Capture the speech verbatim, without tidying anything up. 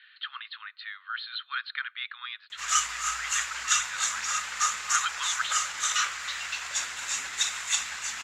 twenty twenty-two versus what it's going to be going into twenty twenty-three, they would have really done like really well or something.